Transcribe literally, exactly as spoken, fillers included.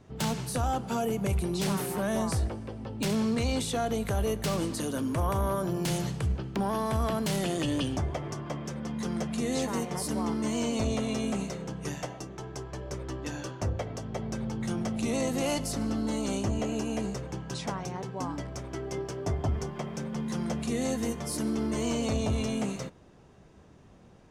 Outside party making new friends. You and me, shawty, got it going till the morning, morning. Come give it to me, yeah, yeah. Come give it to me. Triad walk. Come give it to me.